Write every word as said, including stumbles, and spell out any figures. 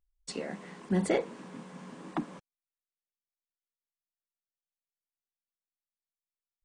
here. And that's it.